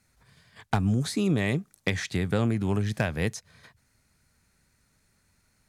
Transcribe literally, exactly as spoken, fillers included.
A musíme, ešte veľmi dôležitá vec,